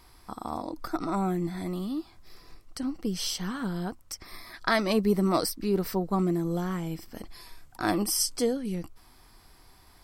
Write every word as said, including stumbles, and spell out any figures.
Oh, come on, honey. Don't be shocked. I may be the most beautiful woman alive, but I'm still your